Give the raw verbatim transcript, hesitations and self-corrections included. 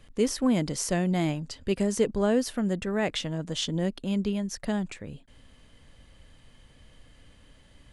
This wind is so named because it blows from the direction of the Chinook Indians' country.